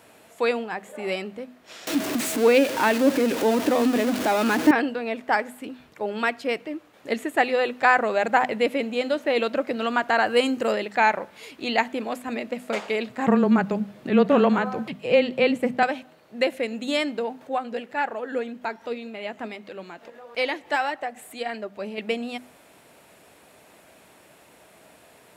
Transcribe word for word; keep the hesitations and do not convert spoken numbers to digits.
fue un accidente. Fue algo que el otro hombre lo estaba matando en el taxi con un machete. Él se salió del carro, ¿verdad?, defendiéndose del otro que no lo matara dentro del carro. Y lastimosamente fue que el carro lo mató, el otro lo mató. Él, él se estaba defendiendo cuando el carro lo impactó y inmediatamente lo mató. Él estaba taxiando, pues él venía